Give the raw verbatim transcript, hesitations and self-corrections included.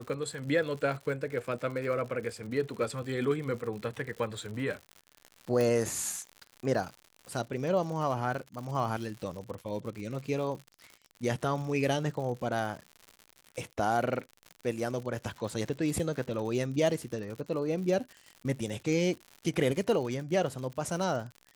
cuando se envía, no te das cuenta que falta media hora para que se envíe, tu casa no tiene luz y me preguntaste que cuándo se envía. Pues, mira, o sea, primero vamos a bajar, vamos a bajarle el tono, por favor, porque yo no quiero, ya estamos muy grandes como para estar peleando por estas cosas. Ya te estoy diciendo que te lo voy a enviar y si te digo que te lo voy a enviar, me tienes que, que creer que te lo voy a enviar, o sea, no pasa nada.